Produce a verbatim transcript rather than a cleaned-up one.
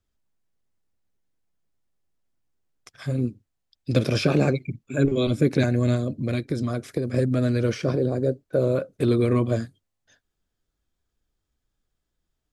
حلو. انت بترشح لي حاجات كتير حلوه على فكره يعني، وانا بركز معاك في كده، بحب انا اللي يرشح لي الحاجات آه، اللي اجربها يعني.